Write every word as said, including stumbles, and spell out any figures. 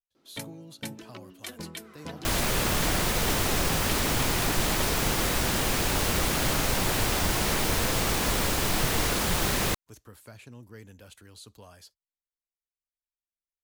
schools, and power plants. They all with professional-grade industrial supplies.